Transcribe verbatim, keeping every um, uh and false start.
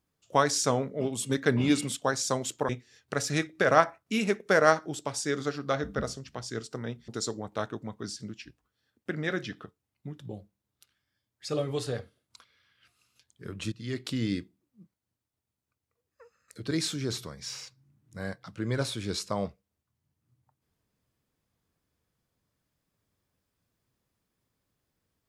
quais são os mecanismos, quais são os para se recuperar e recuperar os parceiros, ajudar a recuperação de parceiros também, se acontecer algum ataque, alguma coisa assim do tipo. Primeira dica. Muito bom. Marcelão, e você? Eu diria que eu três sugestões, né? A primeira sugestão